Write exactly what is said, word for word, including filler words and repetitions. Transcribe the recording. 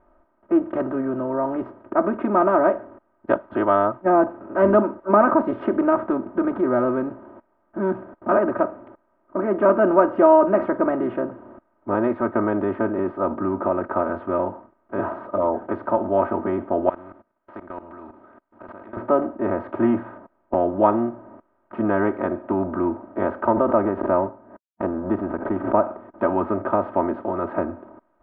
it can do you no wrong. It's I believe three mana, right? Yeah, three mana. Yeah, and the mana cost is cheap enough to, to make it relevant. Hmm, I like the card. Okay, Jordan, what's your next recommendation? My next recommendation is a blue color card as well. It's uh, it's called Wash Away for one single blue. As an instant, it has Cleave for one generic and two blue. It has counter target spell, and this is a Cleave card that wasn't cast from its owner's hand.